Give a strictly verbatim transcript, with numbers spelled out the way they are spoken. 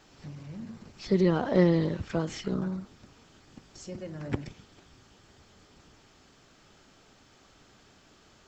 Sería eh, fracción siete novena.